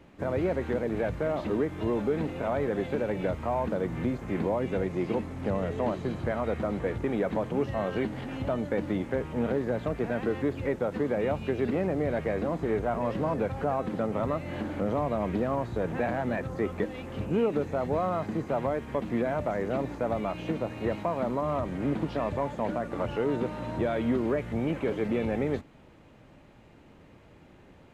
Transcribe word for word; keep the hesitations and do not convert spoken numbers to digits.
Travailler avec le réalisateur Rick Rubin, qui travaille d'habitude avec The Cult, avec Beastie Boys, avec des groupes qui ont un son assez différent de Tom Petty, mais il n'a pas trop changé Tom Petty. Il fait une réalisation qui est un peu plus étoffée d'ailleurs. Ce que j'ai bien aimé à l'occasion, c'est les arrangements de cordes qui donnent vraiment un genre d'ambiance dramatique. Dur de savoir si ça va être populaire, par exemple, si ça va marcher, parce qu'il n'y a pas vraiment beaucoup de chansons qui sont accrocheuses. Il y a You Wreck Me que j'ai bien aimé, mais